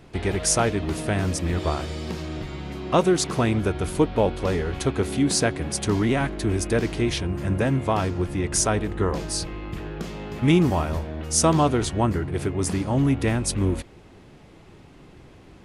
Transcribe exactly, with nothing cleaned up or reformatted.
to get excited with fans nearby. Others claim that the football player took a few seconds to react to his dedication and then vibe with the excited girls. Meanwhile, some others wondered if it was the only dance move